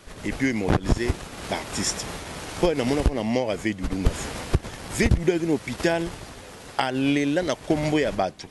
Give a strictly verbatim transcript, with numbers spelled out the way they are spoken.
et puis immortalisé l'artiste. Pour na mona na mort avec Doudou Ngafou. Ve Doudou dans l'hôpital à l'élan na kombo ya bato.